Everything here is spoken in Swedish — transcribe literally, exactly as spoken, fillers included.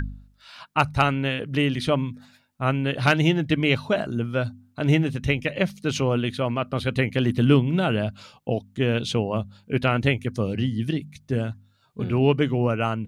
Att han blir liksom, han, han hinner inte med själv. Han hinner inte tänka efter så liksom att man ska tänka lite lugnare och så, utan han tänker för ivrigt. Och då begår han